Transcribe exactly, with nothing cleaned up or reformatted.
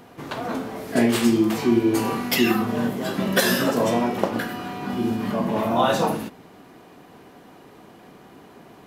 第二次見咗啦，見嗰個。